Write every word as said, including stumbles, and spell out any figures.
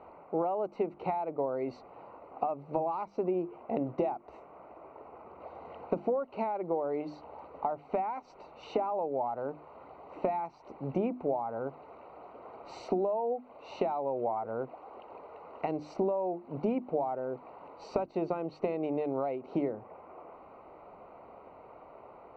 relative categories of velocity and depth. The four categories are fast, shallow water, fast, deep water, slow, shallow water, and slow, deep water, such as I'm standing in right here.